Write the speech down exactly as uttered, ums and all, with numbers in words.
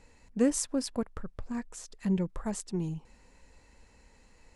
This was what perplexed and oppressed me.